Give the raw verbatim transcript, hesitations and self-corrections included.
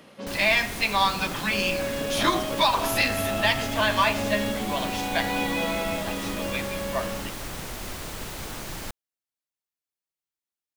Dancing on the green, jukeboxes! Next time I send you, I'll expect you. That's the way we run things.